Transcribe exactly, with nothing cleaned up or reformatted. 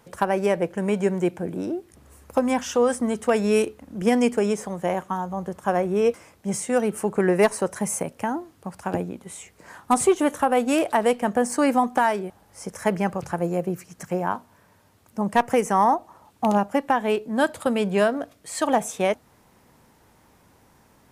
Travailler avec le médium dépoli. Première chose, nettoyer, bien nettoyer son verre hein, avant de travailler. Bien sûr, il faut que le verre soit très sec hein, pour travailler dessus. Ensuite, je vais travailler avec un pinceau éventail. C'est très bien pour travailler avec Vitrea. Donc à présent, on va préparer notre médium sur l'assiette.